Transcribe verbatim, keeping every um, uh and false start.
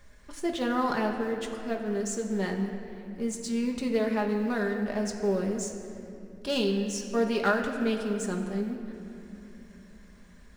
Half the general average cleverness of men is due to their having learned, as boys, games, or the art of making something,